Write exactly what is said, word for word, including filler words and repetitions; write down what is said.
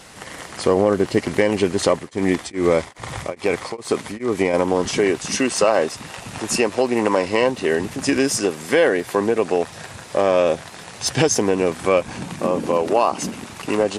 So I wanted to take advantage of this opportunity to uh, uh, get a close-up view of the animal and show you its true size. You can see I'm holding it in my hand here, and you can see this is a very formidable uh, specimen of, uh, of uh, wasp. Can you imagine